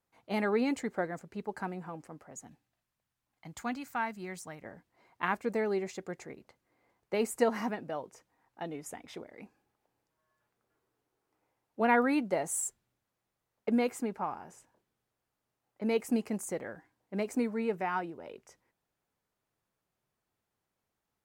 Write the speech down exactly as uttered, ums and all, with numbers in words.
and a reentry program for people coming home from prison. And twenty-five years later, after their leadership retreat, they still haven't built a new sanctuary. When I read this, it makes me pause. It makes me consider. It makes me reevaluate